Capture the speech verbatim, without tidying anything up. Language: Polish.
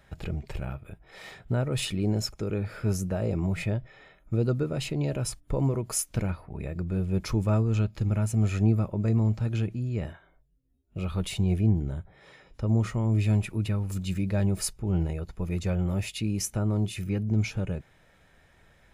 wiatrem trawy. Na rośliny, z których, zdaje mu się, wydobywa się nieraz pomruk strachu, jakby wyczuwały, że tym razem żniwa obejmą także i je, że choć niewinne, to muszą wziąć udział w dźwiganiu wspólnej odpowiedzialności i stanąć w jednym szeregu.